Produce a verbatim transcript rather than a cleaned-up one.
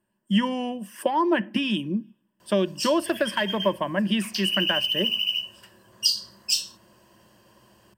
you form a team. So Joseph is hyper performant. He's, he's fantastic.